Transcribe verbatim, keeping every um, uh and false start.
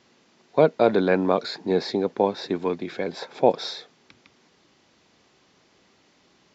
what are the landmarks near Singapore Civil Defence force